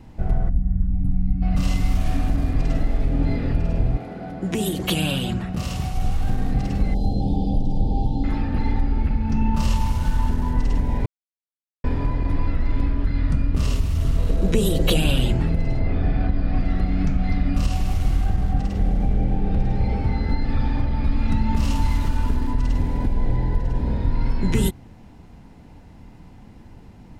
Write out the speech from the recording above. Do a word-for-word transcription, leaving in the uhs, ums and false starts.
The game. The game. The